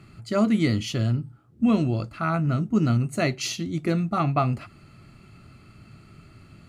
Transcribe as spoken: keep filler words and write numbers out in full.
焦的眼神问我他能不能再吃一根棒棒糖。